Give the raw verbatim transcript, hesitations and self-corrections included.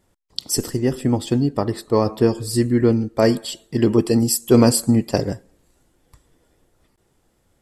Cette rivière fut mentionnée par l'explorateur Zebulon Pike et le botaniste Thomas Nuttall.